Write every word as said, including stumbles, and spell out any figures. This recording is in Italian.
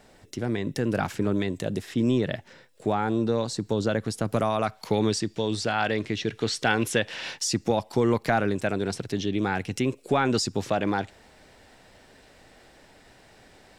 Effettivamente andrà finalmente a definire quando si può usare questa parola, come si può usare, in che circostanze si può collocare all'interno di una strategia di marketing, quando si può fare marketing.